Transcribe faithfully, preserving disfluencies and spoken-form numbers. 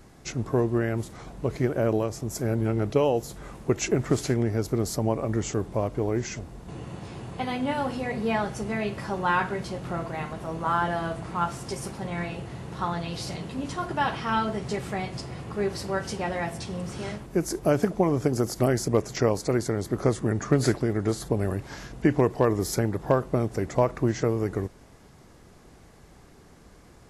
programs looking at adolescents and young adults, which interestingly has been a somewhat underserved population. And I know here at Yale it's a very collaborative program with a lot of cross-disciplinary pollination. Can you talk about how the different groups work together as teams here? It's, I think one of the things that's nice about the Child Study Center is because we're intrinsically interdisciplinary, people are part of the same department, they talk to each other, they go to